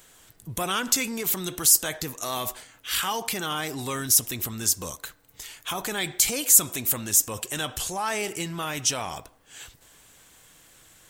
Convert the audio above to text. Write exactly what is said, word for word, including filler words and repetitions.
But I'm taking it from the perspective of how can I learn something from this book? How can I take something from this book and apply it in my job?